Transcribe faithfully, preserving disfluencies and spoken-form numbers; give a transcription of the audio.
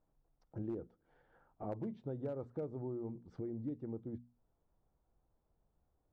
лет. А обычно я рассказываю своим детям эту историю